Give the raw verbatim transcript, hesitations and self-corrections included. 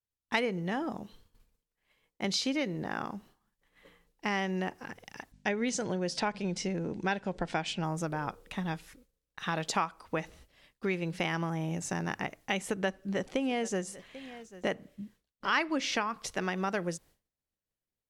I didn't know. And she didn't know. And I, I recently was talking to medical professionals about kind of how to talk with grieving families. And I, I said that the thing is, is, the thing is, is that I was shocked that my mother was